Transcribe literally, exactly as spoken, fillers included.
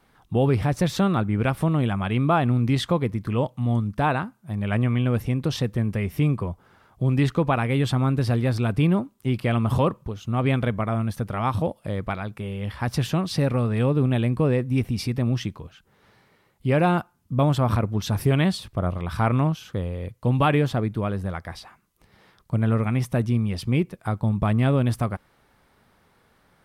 Bobby Hutcherson al vibráfono y la marimba en un disco que tituló Montara en el año mil novecientos setenta y cinco. Un disco para aquellos amantes al jazz latino y que a lo mejor pues, no habían reparado en este trabajo, eh, para el que Hutcherson se rodeó de un elenco de diecisiete músicos. Y ahora vamos a bajar pulsaciones para relajarnos eh, con varios habituales de la casa. Con el organista Jimmy Smith, acompañado en esta ocasión